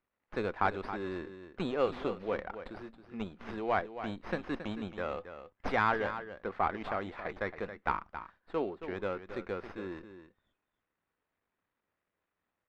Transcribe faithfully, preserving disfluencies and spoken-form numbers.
这个他就是第二顺位啦，就是你之外，比甚至比你的家人的法律效益还在更大，所以我觉得这个是